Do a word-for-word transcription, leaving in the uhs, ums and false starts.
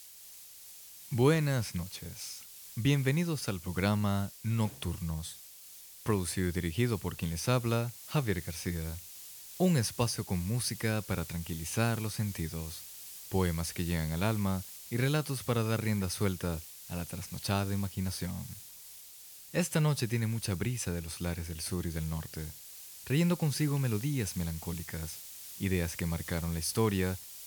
Buenas noches. Bienvenidos al programa Nocturnos, producido y dirigido por quien les habla, Javier García. Un espacio con música para tranquilizar los sentidos, poemas que llegan al alma y relatos para dar rienda suelta a la trasnochada imaginación. Esta noche tiene mucha brisa de los lares del sur y del norte, trayendo consigo melodías melancólicas, ideas que marcaron la historia